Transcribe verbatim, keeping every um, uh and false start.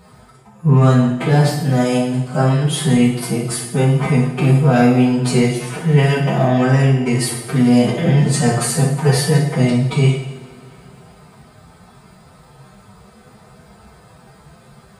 one plus nine comes with six point five five inches flat AMOLED display and success pressure twenty.